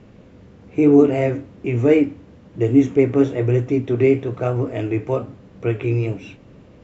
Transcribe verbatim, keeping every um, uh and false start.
he would have evaded the newspaper's ability today to cover and report breaking news